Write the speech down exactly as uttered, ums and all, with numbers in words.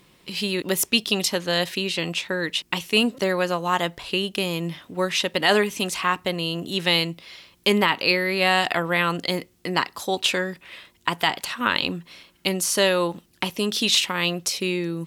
he was speaking to the Ephesian church, I think there was a lot of pagan worship and other things happening even in that area around in, in that culture at that time. And so I think he's trying to